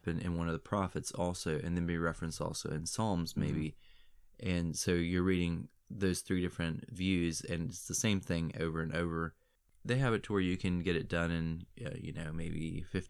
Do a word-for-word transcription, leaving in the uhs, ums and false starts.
in one of the prophets also, and then be referenced also in Psalms maybe. Mm-hmm. And so you're reading those three different views, and it's the same thing over and over. They have it to where you can get it done in, uh, you know, maybe